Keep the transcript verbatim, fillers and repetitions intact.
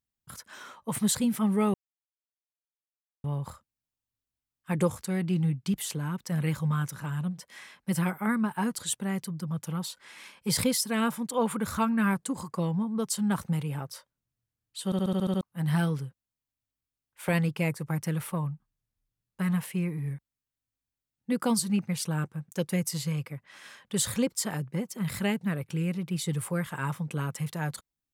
Of misschien van Rose, haar dochter die nu diep slaapt en regelmatig ademt, met haar armen uitgespreid op de matras, is gisteravond over de gang naar haar toegekomen omdat ze nachtmerrie had. Ze en huilde. Franny kijkt op haar telefoon. Bijna vier uur. Nu kan ze niet meer slapen, dat weet ze zeker. Dus glipt ze uit bed en grijpt naar de kleren die ze de vorige avond laat heeft uitgezocht.